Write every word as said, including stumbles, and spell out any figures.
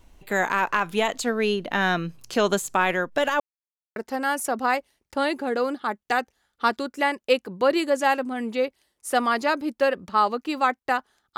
I, I've yet to read um, Kill the Spider, but I... प्रार्थना सभाय थंय घडोवन हाडटात हातूंतल्यान एक बरी गजाल म्हणजे समाजा भितर भावकी वाडटा